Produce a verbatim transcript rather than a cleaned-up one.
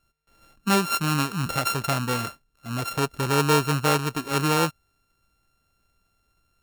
No planet in Pacific Bay, and let's hope that all those involved with the audio